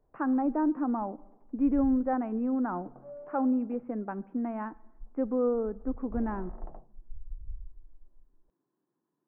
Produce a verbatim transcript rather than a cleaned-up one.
थांनाय दानथामाव दिदुम जानायनि उनाव थावनि बेसेन बांफिननाया जोबोद दुखु गोनां।